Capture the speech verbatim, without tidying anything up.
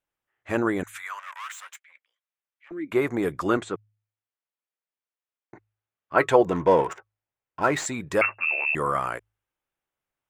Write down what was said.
Henry and Fiona are such people. Henry gave me a glimpse of... I told them both. I see death before your eyes.